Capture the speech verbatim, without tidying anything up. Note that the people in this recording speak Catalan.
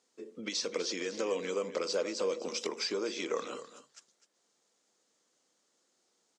Vicepresident de la Unió d'Empresaris de la Construcció de Girona.